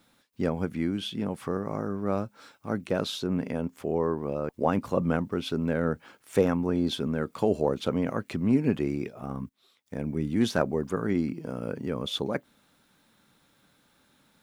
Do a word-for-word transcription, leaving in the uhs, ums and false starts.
you know, have used, you know, for our uh, our guests and, and for uh, wine club members and their families and their cohorts. I mean, our community, um, and we use that word very, uh, you know, select